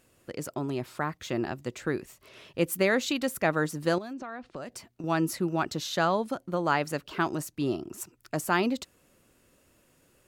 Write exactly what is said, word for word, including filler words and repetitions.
is only a fraction of the truth. It's there she discovers villains are afoot, ones who want to shelve the lives of countless beings. Assigned to